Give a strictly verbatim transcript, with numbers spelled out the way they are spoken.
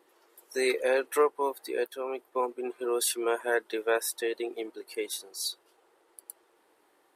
The airdrop of the atomic bomb in Hiroshima had devastating implications.